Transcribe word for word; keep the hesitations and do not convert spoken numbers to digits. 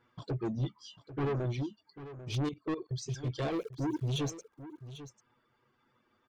orthopédique, urologique, gynéco-obstétricale ou digestive.